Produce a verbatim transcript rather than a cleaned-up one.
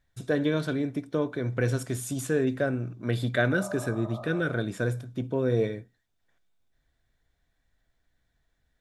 Si te han llegado a salir en TikTok empresas que sí se dedican, mexicanas, que se dedican a realizar este tipo de...